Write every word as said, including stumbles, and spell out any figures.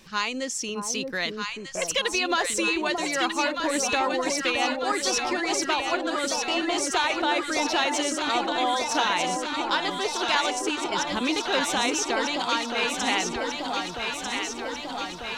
Behind the scenes secret. It's going to be a must-see whether you're a hardcore Star Wars fan or just curious about one of the most famous sci-fi franchises of all time. Unofficial Galaxies is coming to Kosai starting on May tenth.